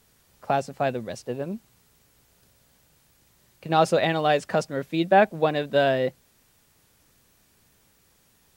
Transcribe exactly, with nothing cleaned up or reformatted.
classify the rest of them. Can also analyze customer feedback. One of the